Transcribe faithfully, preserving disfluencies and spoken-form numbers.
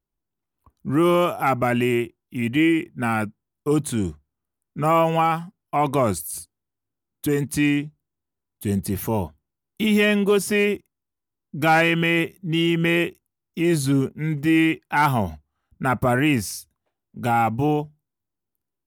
ruo abalị iri na otu n'ọnwa Ọgọst twenty twenty-four. Ihe ngosi ga-eme n'ime izu ndị ahụ na Paris ga-abụ